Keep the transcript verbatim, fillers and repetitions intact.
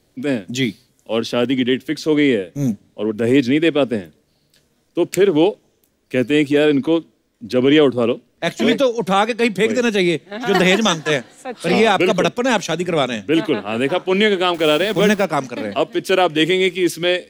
हैं जी और शादी की डेट फिक्स हो गई है और वो दहेज नहीं दे पाते हैं, तो फिर वो कहते हैं कि यार इनको जबरिया उठवा लो। एक्चुअली तो उठा के कहीं फेंक देना चाहिए जो दहेज मांगते हैं, पर ये आपका बड़प्पन है, आप शादी करवा रहे हैं। बिल्कुल, हाँ देखा, पुण्य का काम करा रहे हैं, पुण्य का काम कर रहे हैं। अब पिक्चर आप देखेंगे कि इसमें